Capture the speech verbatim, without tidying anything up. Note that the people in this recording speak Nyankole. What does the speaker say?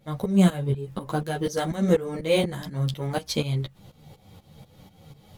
makumi abiri okagabizamu emirundi ena nootunga kyenda.